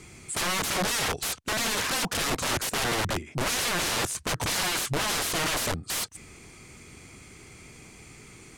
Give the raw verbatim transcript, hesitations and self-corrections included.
Far from walls, no matter how complex they may be. Real wealth requires wealth lessons.